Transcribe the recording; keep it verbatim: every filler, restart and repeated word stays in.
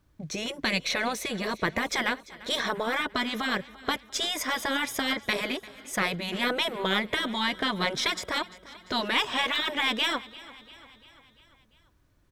Gene परीक्षणों से यह पता चला कि हमारा परिवार पच्चीस हजार साल पहले साइबेरिया में माल्टा बॉय का वंशज था, तो मैं हैरान रह गया।